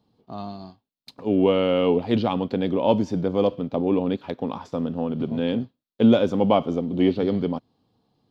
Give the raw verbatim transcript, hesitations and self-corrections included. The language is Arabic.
آه. و وهيرجع على مونتينيجرو obviously الdevelopment تبعوله هونيك حيكون أحسن من هون بلبنان، إلا إذا ما بعرف إذا بده يرجع يمضي مع